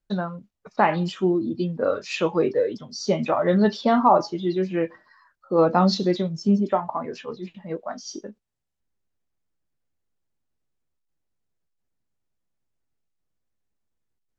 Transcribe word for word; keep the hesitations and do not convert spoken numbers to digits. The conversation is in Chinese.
是能反映出一定的社会的一种现状。人们的偏好其实就是和当时的这种经济状况有时候就是很有关系的。